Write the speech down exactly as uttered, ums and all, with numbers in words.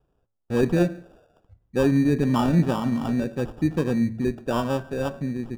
Heute, weil wir gemeinsam an etwas tieferem Blick darauf werfen, wie sich